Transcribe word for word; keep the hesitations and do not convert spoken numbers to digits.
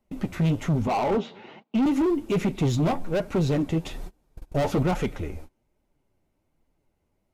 between two vowels, even if it is not represented orthographically.